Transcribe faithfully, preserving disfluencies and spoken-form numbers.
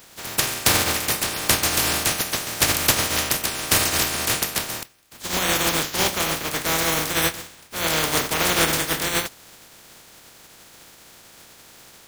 சும்மா ஏதோ ஒரு ஸ்ட்ரோக் ஆகிறதுக்காக வந்து ஒரு படத்தில் இருந்துக்கிட்டு